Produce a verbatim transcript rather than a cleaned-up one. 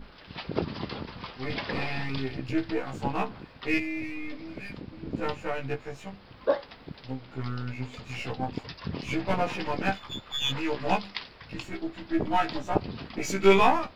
Oui, et G P à son âme. Et ça va faire une dépression. Donc euh, je me suis dit je rentre. Je vais pas lâcher ma mère, j'ai mis au monde, qui s'est occupé de moi et tout ça. Et c'est de là